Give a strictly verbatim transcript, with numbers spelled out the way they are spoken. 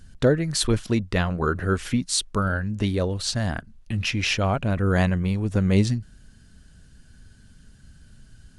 Darting swiftly downward, her feet spurned the yellow sand, and she shot at her enemy with amazing